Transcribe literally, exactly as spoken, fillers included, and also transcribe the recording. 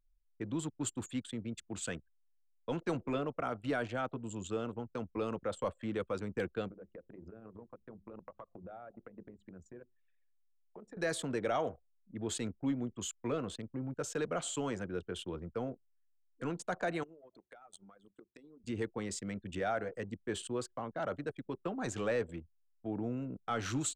Reduz o custo fixo em vinte por cento. Vamos ter um plano para viajar todos os anos, vamos ter um plano para sua filha fazer um intercâmbio daqui a três anos, vamos ter um plano para a faculdade, para a independência financeira. Quando você desce um degrau e você inclui muitos planos, você inclui muitas celebrações na vida das pessoas. Então, eu não destacaria um ou outro caso, mas o que eu tenho de reconhecimento diário é de pessoas que falam, cara, a vida ficou tão mais leve por um ajuste